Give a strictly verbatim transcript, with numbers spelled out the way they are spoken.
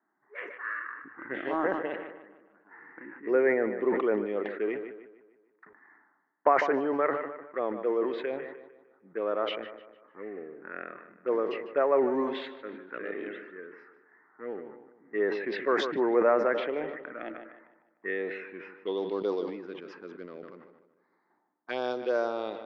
Living in Brooklyn, New York City. Pasha Numer from Belarusia, Belarussia. Oh. Uh, Belarus, Belarus, as you Belarus. Say, yes. Oh. Yes, his first tour with us actually. Yes, his Gogol Bordello visa just has been opened. And uh,